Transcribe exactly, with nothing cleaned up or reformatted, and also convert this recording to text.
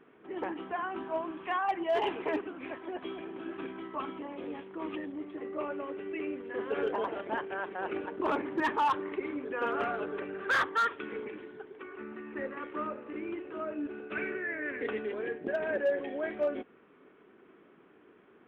Están con caries porque ellas comen mucha golosina por la vagina. Se la podrido el por entrar en hueco.